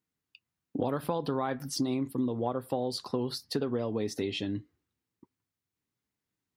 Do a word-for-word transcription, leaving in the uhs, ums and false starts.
Waterfall derived its name from the waterfalls close to the railway station.